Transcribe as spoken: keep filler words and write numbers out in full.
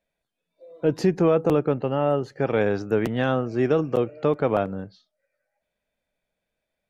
És situat a la cantonada dels carrers de Vinyals i del Doctor Cabanes.